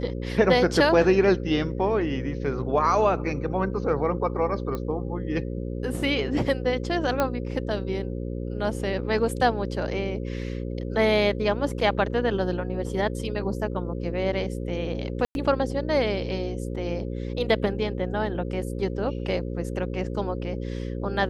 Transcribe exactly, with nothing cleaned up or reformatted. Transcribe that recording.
Pero De se te hecho, puede ir el tiempo y dices, wow, ¿en qué momento se me fueron cuatro horas? Pero estuvo muy bien. sí, de hecho es algo a mí que también, no sé, me gusta mucho. Eh, eh, digamos que aparte de lo de la universidad, sí me gusta como que ver este, pues información de este independiente, ¿no? En lo que es YouTube, que pues creo que es como que una